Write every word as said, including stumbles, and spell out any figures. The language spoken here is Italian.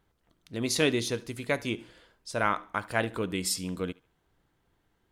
L'emissione dei certificati sarà a carico dei singoli.